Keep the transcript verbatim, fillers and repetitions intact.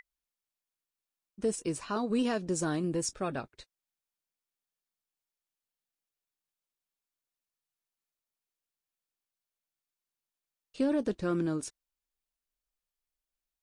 This is how we have designed this product. Here are the terminals.